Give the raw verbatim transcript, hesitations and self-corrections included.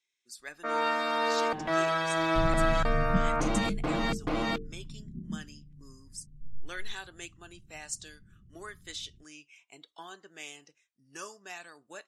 whose revenue shift gears and spend five to ten hours a week making money moves. Learn how to make money faster, more efficiently, and on demand, no matter what